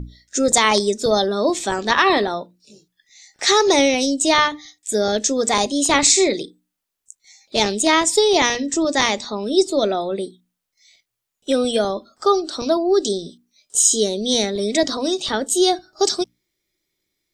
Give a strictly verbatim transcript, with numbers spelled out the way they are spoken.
住在一座楼房的二楼，看门人一家则住在地下室里。两家虽然住在同一座楼里，拥有共同的屋顶，且面临着同一条街和同